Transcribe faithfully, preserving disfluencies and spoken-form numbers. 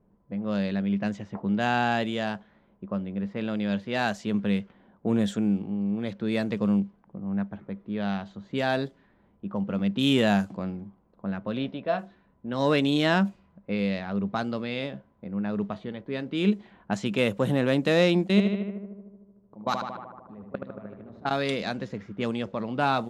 Vengo de la militancia secundaria y cuando ingresé en la universidad siempre uno es un, un estudiante con, un, con una perspectiva social y comprometida con, con la política. No venía eh, agrupándome en una agrupación estudiantil, así que después en el veinte veinte, para el que no sabe, antes existía Unidos por la UNDAP,